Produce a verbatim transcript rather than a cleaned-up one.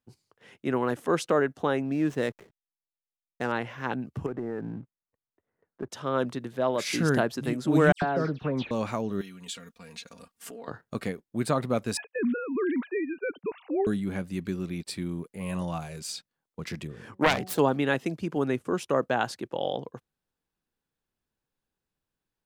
you know, when I first started playing music and I hadn't put in the time to develop sure. these types of things. You, Whereas, you started playing cello, how old were you when you started playing cello? Four. Okay, we talked about this where you have the ability to analyze what you're doing. Right. So, I mean, I think people, when they first start basketball or